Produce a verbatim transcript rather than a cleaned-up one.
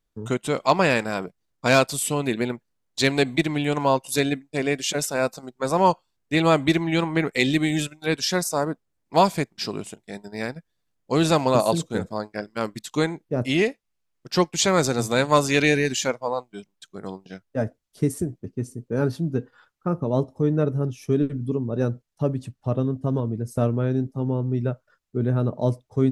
Hı. Kötü ama yani abi. Hayatın sonu değil. Benim cebimde bir milyonum altı yüz elli bin T L'ye düşerse hayatım bitmez ama o diyelim abi bir milyonum benim elli bin yüz bin liraya düşerse abi mahvetmiş oluyorsun kendini yani. O yüzden bana altcoin Kesinlikle. falan gelmiyor. Yani Bitcoin Ya iyi. Çok düşemez en azından. En fazla yarı yarıya düşer falan diyorum Bitcoin olunca. Ya kesinlikle kesinlikle. Yani şimdi kanka altcoin'lerde hani şöyle bir durum var. Yani tabii ki paranın tamamıyla, sermayenin tamamıyla böyle hani